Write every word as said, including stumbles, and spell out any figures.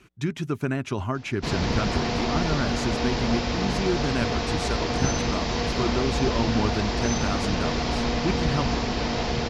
Due to the financial hardships in the country, the I R S is making it easier than ever to settle tax problems for those who owe more than ten thousand dollars. We can help you.